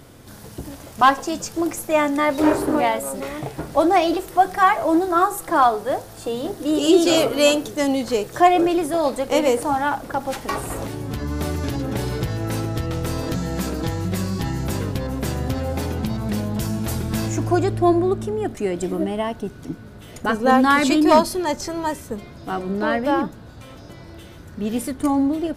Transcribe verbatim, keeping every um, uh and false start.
Bahçeye çıkmak isteyenler buyursun gelsin. Ona Elif bakar, onun az kaldı şeyi. Bir İyice iyi renk dönecek. Karamelize olacak. Evet. Sonra kapatırız. Şu koca tombulu kim yapıyor acaba, merak ettim. Bak Kızlar bunlar küçük benim. olsun, açılmasın. Bak bunlar Burada. benim. Birisi tombul yapıyor.